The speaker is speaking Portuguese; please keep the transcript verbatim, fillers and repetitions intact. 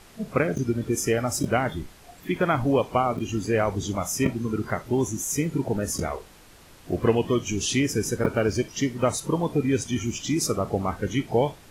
O prédio do M T C E na cidade fica na rua Padre José Alves de Macedo, número quatorze, Centro Comercial. O promotor de justiça e secretário executivo das promotorias de justiça da comarca de Icó